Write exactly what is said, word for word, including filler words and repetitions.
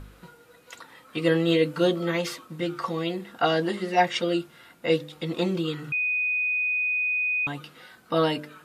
You're gonna need a good, nice, big coin. Uh, this is actually a, an Indian, like, but like.